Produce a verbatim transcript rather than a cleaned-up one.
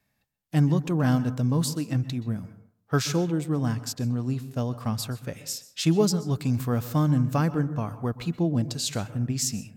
and looked around at the mostly empty room. Her shoulders relaxed and relief fell across her face. She wasn't looking for a fun and vibrant bar where people went to strut and be seen.